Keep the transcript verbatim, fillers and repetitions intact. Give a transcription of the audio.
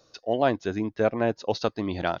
online cez internet s ostatnými hráčmi.